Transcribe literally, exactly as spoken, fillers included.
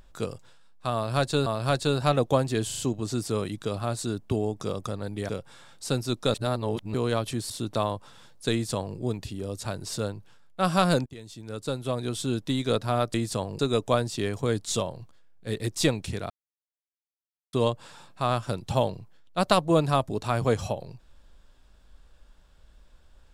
个啊，它就啊，它就是它的关节数不是只有一个，它是多个，可能两个，甚至更，那又要去试到这一种问题而产生。那它很典型的症状就是第一个，它第一种这个关节会肿，诶诶建起来，说它很痛。那大部分它不太会红。